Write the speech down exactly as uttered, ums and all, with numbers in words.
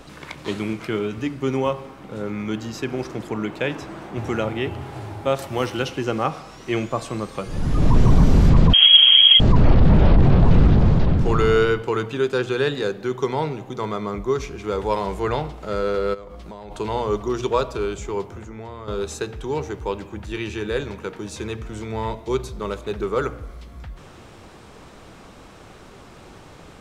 Et donc euh, dès que Benoît euh, me dit c'est bon, je contrôle le kite, on peut larguer, paf, moi je lâche les amarres et on part sur notre run. Pour le, pour le pilotage de l'aile, il y a deux commandes. Du coup, dans ma main gauche, je vais avoir un volant. Euh, en tournant gauche-droite euh, sur plus ou moins euh, sept tours, je vais pouvoir du coup diriger l'aile, donc la positionner plus ou moins haute dans la fenêtre de vol.